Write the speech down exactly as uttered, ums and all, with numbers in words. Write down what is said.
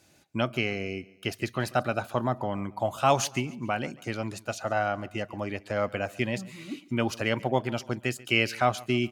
¿no? Que, que estéis con esta plataforma con, con Hausti, ¿vale? Que es donde estás ahora metida como directora de operaciones. Uh-huh. Y me gustaría un poco que nos cuentes qué es Hausti,